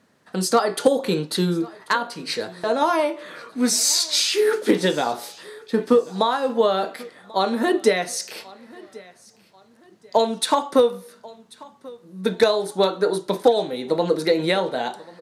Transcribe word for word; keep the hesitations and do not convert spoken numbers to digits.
and started talking to our teacher. And I was stupid enough to put my work on her desk on top of the girl's work that was before me, the one that was getting yelled at.